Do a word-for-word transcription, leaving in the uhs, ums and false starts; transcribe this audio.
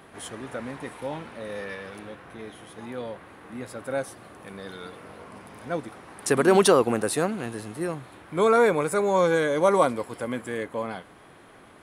absolutamente con eh, lo que sucedió días atrás en el náutico. ¿Se perdió mucha documentación en este sentido? No la vemos, la estamos evaluando justamente con A C.